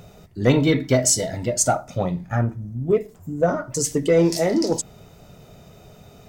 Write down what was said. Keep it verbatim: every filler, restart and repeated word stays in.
Lingib gets it and gets that point. And with that, does the game end? Or